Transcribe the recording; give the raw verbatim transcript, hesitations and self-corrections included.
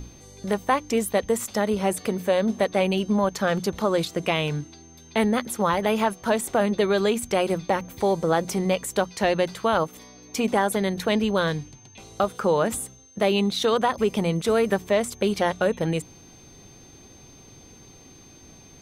The fact is that the study has confirmed that they need more time to polish the game. And that's why they have postponed the release date of Back four Blood to next October twelfth, two thousand twenty-one. Of course, they ensure that we can enjoy the first beta open this